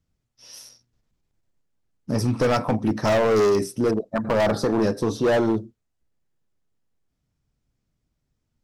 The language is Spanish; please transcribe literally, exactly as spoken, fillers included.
Es un tema complicado, es, les deberían pagar seguridad social.